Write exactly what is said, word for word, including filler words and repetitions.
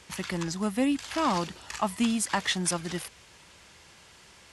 Africans were very proud of these actions of the defense.